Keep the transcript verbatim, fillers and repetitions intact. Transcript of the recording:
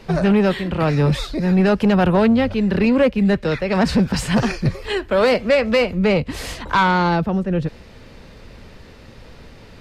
Déu-n'hi-do, quins rotllos. Déu-n'hi-do, quina vergonya, quin riure, quin de tot, eh, que m'has fet passar. Però bé, bé, bé, bé. Uh, fa molta il·lusió.